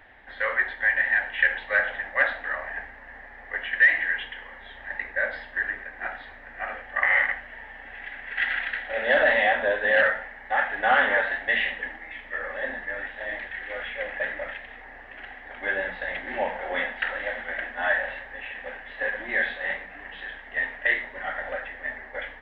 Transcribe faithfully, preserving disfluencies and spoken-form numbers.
Soviets are going to have chips left in West Berlin, which are dangerous to us. I think that's really the nuts, the nut of the problem. On the other hand, uh, they're not denying us admission to East Berlin, and merely saying that we're going to show paper. So we're then saying we won't go in, so they haven't really denied us admission, but instead we are saying, if you insist on getting paper, we're not going to let you in.